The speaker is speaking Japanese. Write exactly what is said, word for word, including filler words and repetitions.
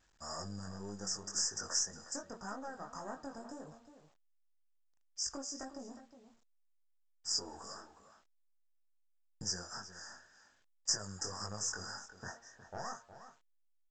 あんなに追い出そうとしてたくせに。ちょっと考えが変わっただけよ。少しだけね。そうか。じゃあちゃんと話すか。